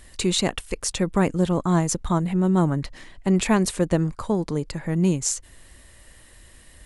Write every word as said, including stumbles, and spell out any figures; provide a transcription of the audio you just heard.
Touchette fixed her bright little eyes upon him a moment, and transferred them coldly to her niece.